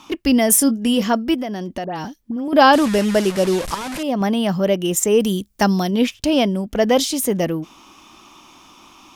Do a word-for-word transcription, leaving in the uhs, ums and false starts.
ತೀರ್ಪಿನ ಸುದ್ದಿ ಹಬ್ಬಿದ ನಂತರ ನೂರಾರು ಬೆಂಬಲಿಗರು ಆಕೆಯ ಮನೆಯ ಹೊರಗೆ ಸೇರಿ ತಮ್ಮ ನಿಷ್ಠೆಯನ್ನು ಪ್ರದರ್ಶಿಸಿದರು.